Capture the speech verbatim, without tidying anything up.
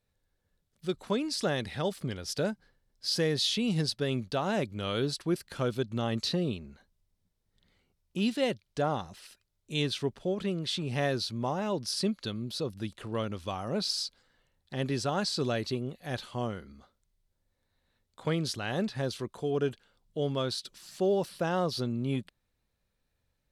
The Queensland Health Minister says she has been diagnosed with COVID nineteen. Yvette D'Arth is reporting she has mild symptoms of the coronavirus and is isolating at home. Queensland has recorded almost four thousand new